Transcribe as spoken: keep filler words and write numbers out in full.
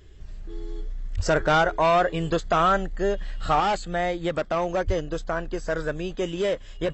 सरकार और हिंदुस्तान के खास मैं ये बताऊंगा कि हिंदुस्तान की सरजमी के लिए ये